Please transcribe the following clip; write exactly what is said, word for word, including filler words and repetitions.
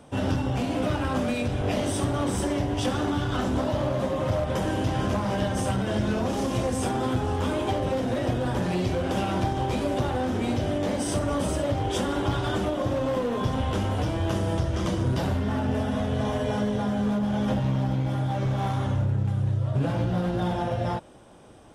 Y para mí eso no se llama amor. Para saber lo que es amar hay que tener la libertad. Y para mí eso no se llama amor. La la la la la la la la la la la la.